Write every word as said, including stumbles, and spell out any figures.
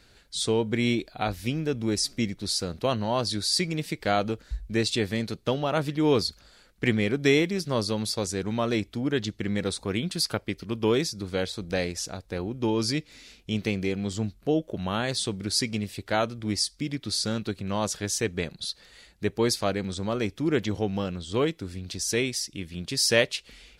sobre a vinda do Espírito Santo a nós e o significado deste evento tão maravilhoso. Primeiro deles, nós vamos fazer uma leitura de primeira Coríntios, capítulo dois, do verso dez até o doze, e entendermos um pouco mais sobre o significado do Espírito Santo que nós recebemos. Depois faremos uma leitura de Romanos oito, vinte e seis e vinte e sete,